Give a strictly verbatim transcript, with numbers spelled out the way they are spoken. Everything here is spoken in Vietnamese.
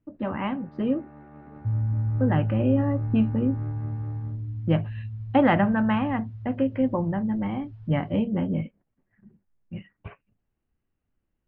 nước châu Á một xíu, với lại cái uh, chi phí. Dạ, ấy là Đông Nam Á anh, cái cái cái vùng Đông Nam Á. Dạ, ý em là vậy. Dạ.